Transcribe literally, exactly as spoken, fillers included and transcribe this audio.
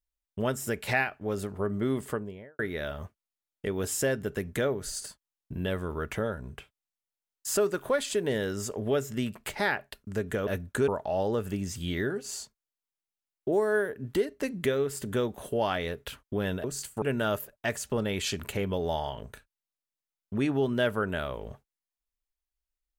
once the cat was removed from the area, it was said that the ghost never returned. So the question is, was the cat the ghost a good for all of these years? Or did the ghost go quiet when enough explanation came along? We will never know.